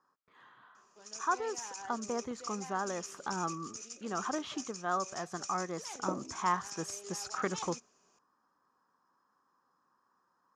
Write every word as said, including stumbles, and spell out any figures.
How does um, Beatriz Gonzalez, um, you know, how does she develop as an artist um, past this this critical